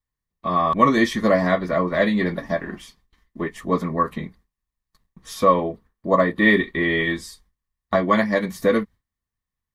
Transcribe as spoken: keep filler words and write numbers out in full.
Uh, one of the issues that I have is I was adding it in the headers, which wasn't working. So what I did is I went ahead, instead of